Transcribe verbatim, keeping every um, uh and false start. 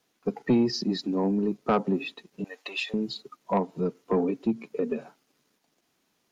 The piece is normally published in editions of the Poetic Edda.